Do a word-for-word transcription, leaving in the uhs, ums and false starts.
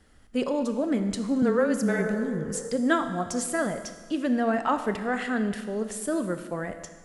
The old woman to whom the rosemary belongs did not want to sell it, even though I offered her a handful of silver for it.